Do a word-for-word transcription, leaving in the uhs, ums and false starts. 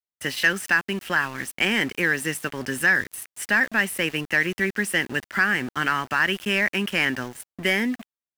to show-stopping flowers and irresistible desserts, start by saving thirty-three percent with Prime on all body care and candles. Then,